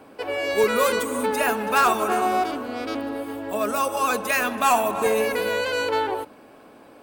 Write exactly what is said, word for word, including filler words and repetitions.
olójú jẹ́ ń bá ọ̀rọ̀ ọlọ́wọ́ jẹ́ ń bá ọ gbé.